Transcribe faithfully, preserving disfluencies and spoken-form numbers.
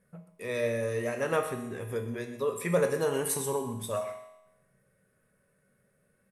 آه، يعني انا في في من ض- في بلدين انا نفسي ازورهم بصراحه.